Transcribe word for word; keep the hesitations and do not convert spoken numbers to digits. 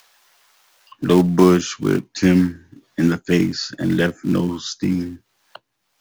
Low Bush whipped him in the face and left no sting.